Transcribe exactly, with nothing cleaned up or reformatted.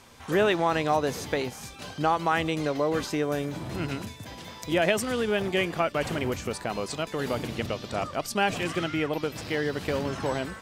Really wanting all this space, not minding the lower ceiling. Mm-hmm. Yeah, he hasn't really been getting caught by too many Witch Twist combos, so don't have to worry about getting gimped off the top. Up smash is going to be a little bit scarier of a kill for him.